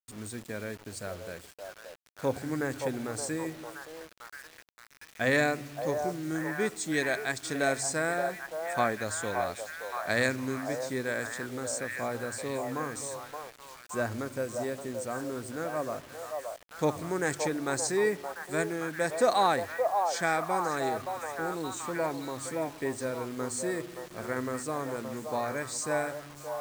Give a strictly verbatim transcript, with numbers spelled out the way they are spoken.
özümüzü gərək düzəldək. Toxumun əkilməsi, əgər toxum münbit yerə əkilərsə, faydası olar. Əgər münbit yerə əkilməzsə, faydası olmaz. Zəhmət, əziyyət insanın özünə qalar. Toxumun əkilməsi və növbəti ay, Şəban ayı, onun sulanması, becərilməsi Ramazan-ı mübarəksə